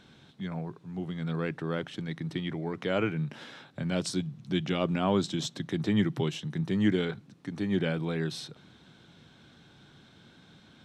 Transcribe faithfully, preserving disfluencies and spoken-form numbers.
you know, moving in the right direction. They continue to work at it, and and that's the the job now, is just to continue to push and continue to continue to add layers.